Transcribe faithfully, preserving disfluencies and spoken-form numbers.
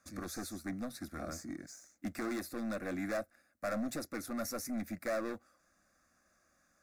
sí. procesos de hipnosis, ¿verdad? Así es. Y que hoy es toda una realidad. Para muchas personas ha significado